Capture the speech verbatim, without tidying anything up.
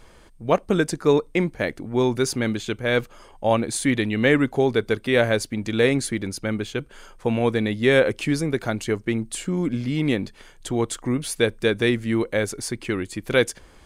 What political impact will this membership have on Sweden? You may recall that Turkey has been delaying Sweden's membership for more than a year, accusing the country of being too lenient towards groups that, that they view as security threats.